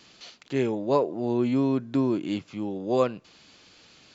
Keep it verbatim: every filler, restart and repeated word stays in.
K what would you do if you won